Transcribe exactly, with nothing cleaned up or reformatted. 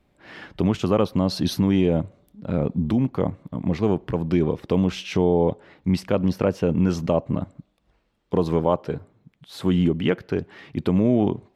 Тому що зараз у нас існує думка, можливо, правдива, в тому, що міська адміністрація не здатна розвивати свої об'єкти, і тому